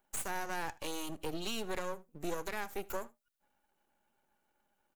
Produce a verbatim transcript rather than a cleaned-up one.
basada en el libro biográfico